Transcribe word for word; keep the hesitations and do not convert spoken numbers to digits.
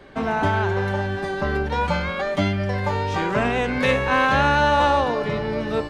She ran me out in the